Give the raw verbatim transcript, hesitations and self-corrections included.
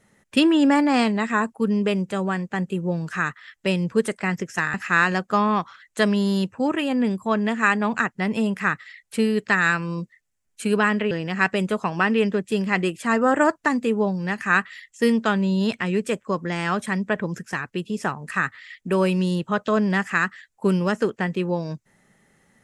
ที่มีแม่แนนนะคะคุณเบญจวรรณตันติวงศ์ค่ะเป็นผู้จัดการศึกษานะคะแล้วก็จะมีผู้เรียนหนึ่งคนนะคะน้องอัดนั่นเองค่ะชื่อตามชื่อบ้านเรียนเลยนะคะเป็นเจ้าของบ้านเรียนตัวจริงค่ะเด็กชายวรสตันติวงศ์นะคะซึ่งตอนนี้อายุเจ็ดขวบแล้วชั้นประถมศึกษาปีที่สองค่ะโดยมีพ่อต้นนะคะคุณวสุตันติวงศ์